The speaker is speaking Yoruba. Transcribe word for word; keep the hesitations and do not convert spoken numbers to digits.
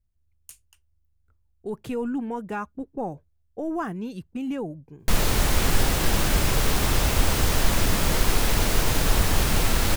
Òkè Olúmọ ga púpọ̀, ó wà ní ìpínlẹ̀ Ògùn.